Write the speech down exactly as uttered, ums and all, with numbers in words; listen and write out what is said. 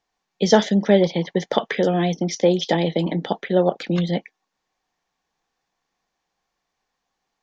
is often credited with popularizing stage diving in popular rock music.